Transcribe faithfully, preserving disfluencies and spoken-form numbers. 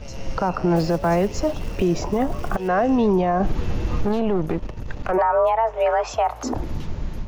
Как называется песня «Она меня не любит»? Она мне разбила сердце.